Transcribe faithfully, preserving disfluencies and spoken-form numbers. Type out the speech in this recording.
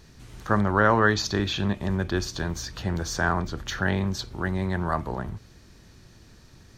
From the railway station in the distance came the sounds of trains ringing and rumbling.